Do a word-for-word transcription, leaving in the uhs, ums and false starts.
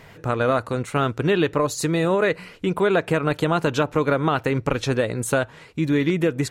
Parlerà con Trump nelle prossime ore in quella che era una chiamata già programmata in precedenza. I due leader